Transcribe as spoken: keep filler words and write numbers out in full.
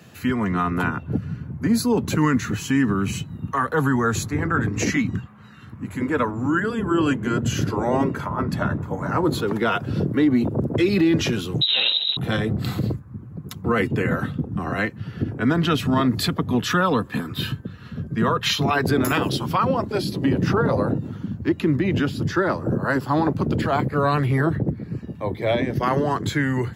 feeling on that. These little two inch receivers are everywhere, standard and cheap. You can get a really, really good, strong contact point. I would say we got maybe eight inches of, okay, right there, all right? And then just run typical trailer pins. The arch slides in and out. So if I want this to be a trailer, it can be just a trailer, all right? If I want to put the tractor on here, okay, if I want to